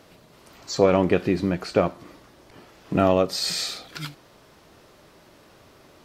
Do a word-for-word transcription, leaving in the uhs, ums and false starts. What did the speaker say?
so I don't get these mixed up. Now let's